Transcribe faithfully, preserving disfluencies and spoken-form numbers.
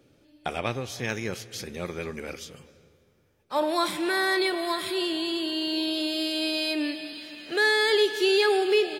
Alabado sea Dios, Señor del universo.